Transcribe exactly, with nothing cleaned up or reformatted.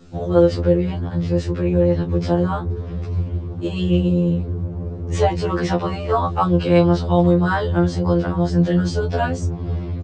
modo súper bien, han sido superiores a Puigcerdá y se ha hecho lo que se ha podido, aunque hemos jugado muy mal, no nos encontramos entre nosotras.